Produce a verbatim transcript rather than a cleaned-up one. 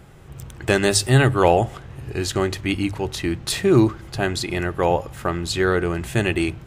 then this integral is going to be equal to two times the integral from zero to infinity